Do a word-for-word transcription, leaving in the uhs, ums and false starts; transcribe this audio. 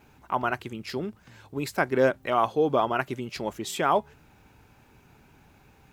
Almanac vinte e um. O Instagram é o arroba Almanac vinte e um oficial.